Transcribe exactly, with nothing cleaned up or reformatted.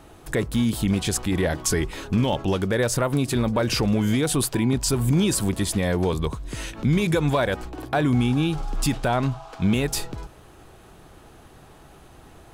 какие химические реакции, но благодаря сравнительно большому весу стремится вниз, вытесняя воздух. Мигом варят алюминий, титан, медь.